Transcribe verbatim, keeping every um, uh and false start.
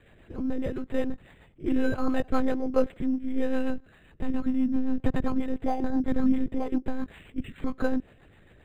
On allait à l'hôtel. Et le, un matin, il y a mon boss qui me dit euh, alors Lune, t'as pas dormi à l'hôtel, hein, t'as dormi à l'hôtel ou pas? Et tu te sens comme